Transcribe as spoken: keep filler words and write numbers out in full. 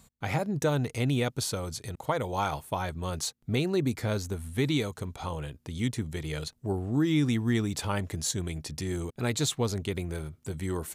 I hadn't done any episodes in quite a while, five months, mainly because the video component, the YouTube videos, were really, really time consuming to do, and I just wasn't getting the, the viewer